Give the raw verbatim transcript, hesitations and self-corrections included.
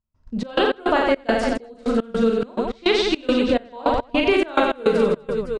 জলপ্রপাতের কাছে পৌঁছানোর জন্য শেষ কিলোমিটার পথ হেঁটে যাওয়ার প্রয়োজন।